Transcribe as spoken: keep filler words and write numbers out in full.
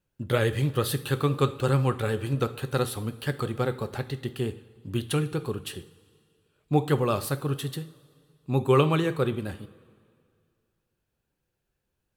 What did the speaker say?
Driving ପ୍ରଶିକ୍ଷକଙ୍କ ଦ୍ୱାରା ମୋ driving ଦକ୍ଷତାର ସମୀକ୍ଷା କରିବାର କଥାଟି ଟିକେ ବିଚଳିତ କରୁଛି। ମୁଁ କେବଳ ଆଶା କରୁଛି ଯେ ମୁଁ ଗୋଳମାଳିଆ କରିବି ନାହିଁ।